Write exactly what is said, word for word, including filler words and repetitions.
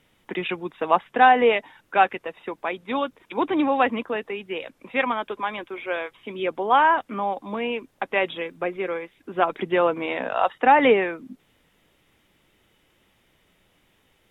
приживутся в Австралии, как это все пойдет. И вот у него возникла эта идея. Ферма на тот момент уже в семье была, но мы, опять же, базируясь за пределами Австралии,